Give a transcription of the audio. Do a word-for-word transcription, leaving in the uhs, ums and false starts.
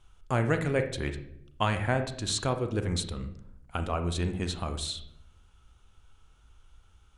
I recollected I had discovered Livingstone, and I was in his house.